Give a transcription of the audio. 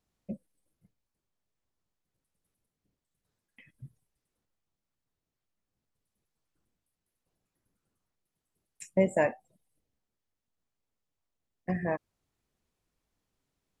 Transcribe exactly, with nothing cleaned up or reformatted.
Exacto. Ajá.